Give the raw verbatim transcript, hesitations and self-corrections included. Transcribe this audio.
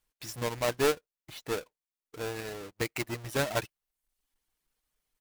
Biz normalde işte e, beklediğimizden